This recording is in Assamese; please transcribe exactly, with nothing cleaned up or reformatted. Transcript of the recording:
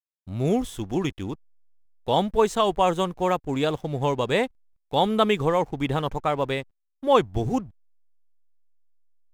মোৰ চুবুৰীটোত কম পইচা উপাৰ্জন কৰা পৰিয়ালসমূহৰ বাবে কম দামী ঘৰৰ সুবিধা নথকাৰ বাবে মই বহুত